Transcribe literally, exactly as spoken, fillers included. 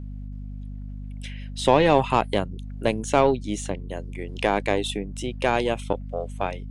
所有客人另收以成人原價計算之加一服務費。